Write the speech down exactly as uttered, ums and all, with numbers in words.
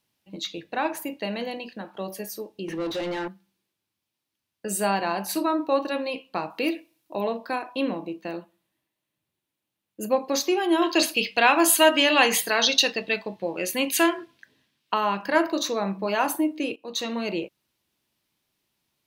umjetničkih praksi temeljenih na procesu izvođenja. Za rad su vam potrebni papir, olovka i mobitel. Zbog poštivanja autorskih prava sva djela istražit ćete preko poveznica, a kratko ću vam pojasniti o čemu je riječ.